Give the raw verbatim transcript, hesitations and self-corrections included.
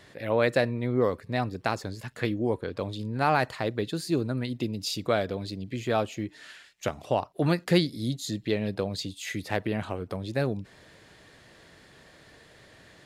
L A 在 New York 那样子大城市它可以 work 的东西，你拿来台北就是有那么一点点奇怪的东西，你必须要去转化。我们可以移植别人的东西，取材别人好的东西，但是我们